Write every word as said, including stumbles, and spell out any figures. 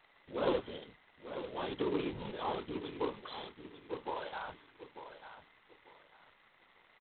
Well then, why do we even argue with books?